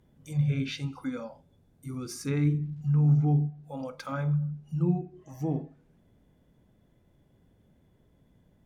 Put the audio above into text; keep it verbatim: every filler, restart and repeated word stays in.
In Haitian Creole, you will say nouveau. One more time, nouveau.